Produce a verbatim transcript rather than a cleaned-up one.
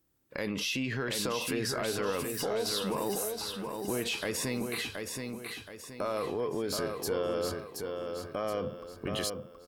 and she herself she is herself either a is false wealth, wealth, which I think, which I think, I think, uh, what was uh, it? Uh, what was it? Uh, uh, we just